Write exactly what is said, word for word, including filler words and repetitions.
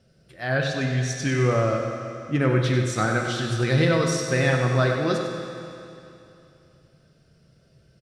Ashley used to, uh, you know, when she would sign up, she's like, I hate all the spam. I'm like, well, let's